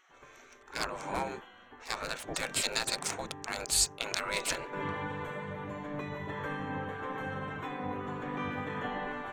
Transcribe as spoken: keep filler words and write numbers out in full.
Arohom have left their genetic footprints in the region.